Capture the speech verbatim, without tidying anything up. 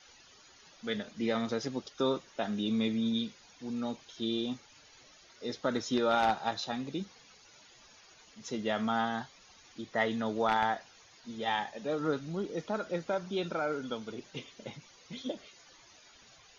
Bueno, digamos, hace poquito también me vi uno que es parecido a, a Shangri, se llama Itai no wa Ya, no, no, es muy, está, está bien raro el nombre.